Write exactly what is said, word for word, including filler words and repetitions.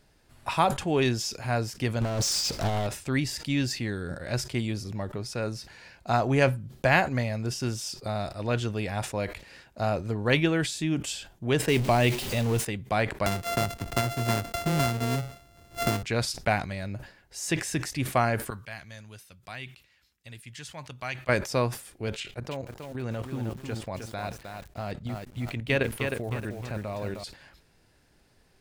Hot Toys has given us uh, three S K Us here, or S K Us as Marco says. Uh, we have Batman. This is uh, allegedly Affleck. Uh, the regular suit with a bike and with a bike by just Batman. six sixty-five for Batman with the bike. And if you just want the bike by itself, which I don't, I don't really know who really know just wants just that, wants that. Uh, you uh, you can get it for four hundred ten dollars.